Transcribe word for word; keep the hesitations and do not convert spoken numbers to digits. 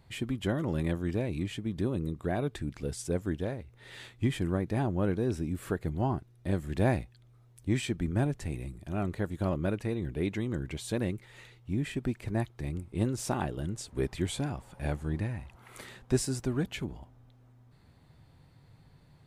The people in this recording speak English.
You should be journaling every day. You should be doing gratitude lists every day. You should write down what it is that you frickin' want every day. You should be meditating. And I don't care if you call it meditating or daydreaming or just sitting. You should be connecting in silence with yourself every day. This is the ritual.